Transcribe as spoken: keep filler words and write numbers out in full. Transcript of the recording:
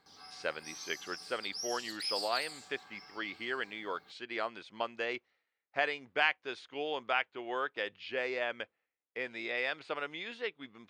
seventy-six. We're at seventy-four in Yerushalayim, fifty-three here in New York City on this Monday. Heading back to school and back to work at J M in the A M. Some of the music we've been